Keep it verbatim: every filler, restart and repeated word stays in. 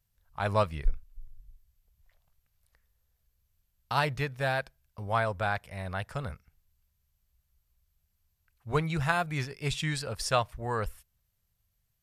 I love you. I did that a while back and I couldn't. When you have these issues of self-worth,